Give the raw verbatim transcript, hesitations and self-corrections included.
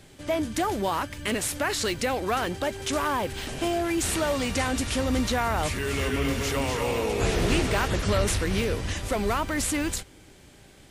Then don't walk, and especially don't run, but drive very slowly down to Kilimanjaro. Kilimanjaro. We've got the clothes for you, from romper suits